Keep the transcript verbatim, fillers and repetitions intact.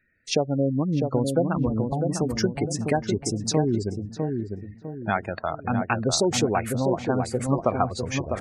Chardonnay money you can spend that money on buying trinkets and gadgets and toys and, I get that. And, and the social life and all that kind of stuff. Not that I have a social life.